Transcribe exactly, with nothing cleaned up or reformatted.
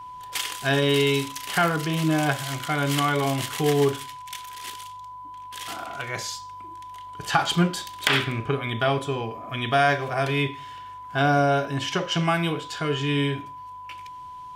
a carabiner and kind of nylon cord, uh, I guess, attachment, so you can put it on your belt or on your bag or what have you. Uh, instruction manual which tells you